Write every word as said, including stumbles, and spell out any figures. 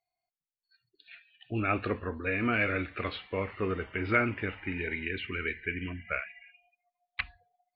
Un altro problema era il trasporto delle pesanti artiglierie sulle vette di montagna.